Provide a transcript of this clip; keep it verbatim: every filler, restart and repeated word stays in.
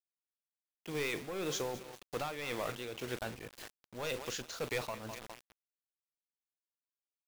对，我有的时候不大愿意玩这个，就是感觉我也不是特别好能